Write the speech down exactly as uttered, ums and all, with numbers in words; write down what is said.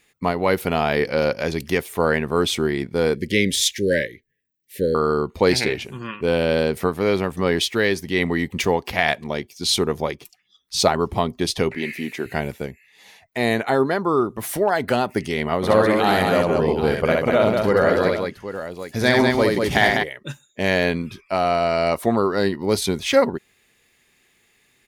my wife and I, uh, as a gift for our anniversary, the, the game Stray for PlayStation. Mm-hmm. The for, for those who aren't familiar, Stray is the game where you control a cat and like this sort of like cyberpunk dystopian future kind of thing. And I remember before I got the game, I was already eyeing it up a little bit, but I put it on Twitter. I was like, like Twitter. I was like, has anyone played the cat game? And uh, former uh, listener of the show